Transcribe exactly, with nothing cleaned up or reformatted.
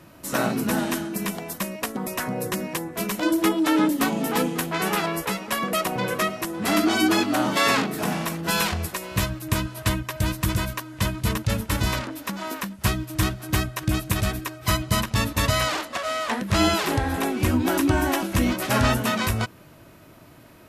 sana.